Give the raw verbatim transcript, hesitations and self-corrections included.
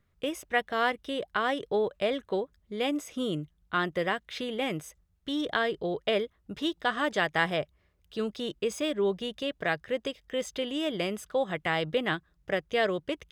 इस प्रकार के आई ओ एल को लेंसहीन आंतराक्षि lens, P I O L भी कहा जाता है, क्योंकि इसे रोगी के प्राकृतिक क्रिस्टलीय लेंस को हटाए बिना प्रत्यारोपित